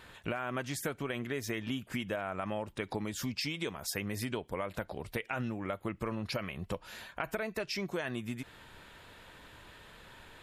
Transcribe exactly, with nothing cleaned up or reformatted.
La magistratura inglese liquida la morte come suicidio, ma sei mesi dopo l'Alta Corte annulla quel pronunciamento. A trentacinque anni di